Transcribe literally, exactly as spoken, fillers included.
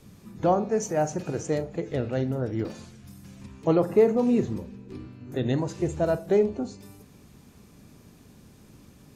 ¿Dónde se hace presente el reino de Dios? O lo que es lo mismo, tenemos que estar atentos